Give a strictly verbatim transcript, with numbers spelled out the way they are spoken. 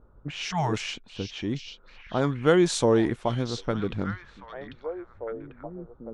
Sure, said she. I am very sorry if I have offended him.